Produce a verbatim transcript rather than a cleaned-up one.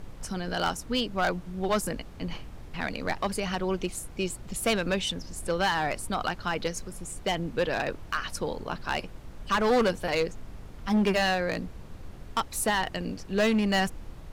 on in the last week where I wasn't inherently re- obviously I had all of these these the same emotions were still there. It's not like I just was a Zen Buddha at all. Like I had all of those, anger and upset and loneliness